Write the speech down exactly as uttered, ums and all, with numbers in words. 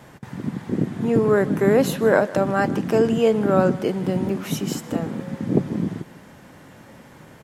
New workers were automatically enrolled in the new system.